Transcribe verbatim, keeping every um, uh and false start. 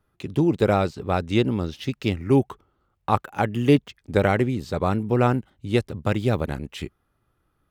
کہِ دوٗر دراز وادیَن منٛز چھِ کینٛہہ لوٗکھ اکھ اڈٕلیچ دراوڑی زبان بولان یَتھ بھریا ونان چھِ ۔